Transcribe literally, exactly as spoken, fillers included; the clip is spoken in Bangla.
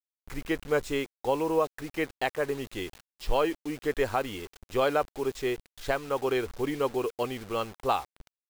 ক্রিকেট ম্যাচে কলরোয়া ক্রিকেট একাডেমিকে ছয় উইকেটে হারিয়ে জয়লাভ করেছে শ্যামনগরের হরিনগর অনির্বাণ ক্লাব।